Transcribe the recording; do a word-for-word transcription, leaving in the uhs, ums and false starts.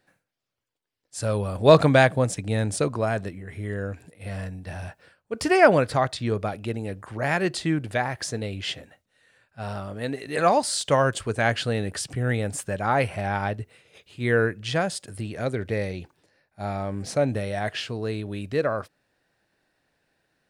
So uh, welcome back once again. So glad that you're here. And uh, well, today I want to talk to you about getting a gratitude vaccination. Um, and it, it all starts with actually an experience that I had here just the other day, um, Sunday actually. We did our